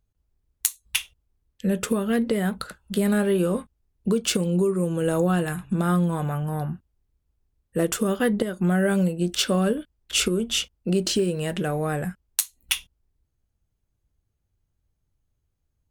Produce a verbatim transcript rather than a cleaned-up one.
Lutwak adek gin aryo gucung gurumo lawala ma angom angom. Latwak adek ma rangigi col cuc gitye inget lawala.